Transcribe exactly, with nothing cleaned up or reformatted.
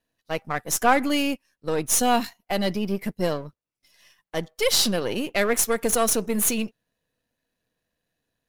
like Marcus Gardley, Lloyd Suh, and Aditi Kapil. Additionally, Eric's work has also been seen